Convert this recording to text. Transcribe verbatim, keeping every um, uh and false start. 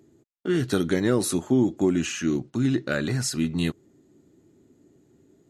Ветер гонял сухую колющую пыль, а лес виднее